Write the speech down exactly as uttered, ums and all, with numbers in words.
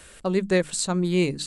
I lived there for some years.